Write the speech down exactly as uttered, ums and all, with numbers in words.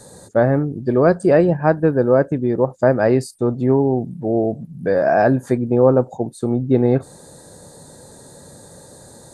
فاهم؟ دلوقتي اي حد دلوقتي بيروح، فاهم، اي استوديو بألف جنيه ولا بخمسمية جنيه.